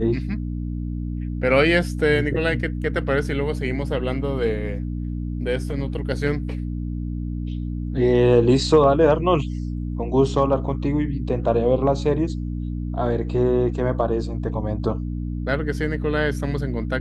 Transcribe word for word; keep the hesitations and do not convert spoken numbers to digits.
Ujú. Pero oye, este, Nicolai, ¿qué, qué te parece? Y luego seguimos hablando de, de esto en otra ocasión. Eh, listo, dale, Arnold. Con gusto hablar contigo y intentaré ver las series, a ver qué, qué me parecen, te comento. Claro que sí, Nicolai, estamos en contacto.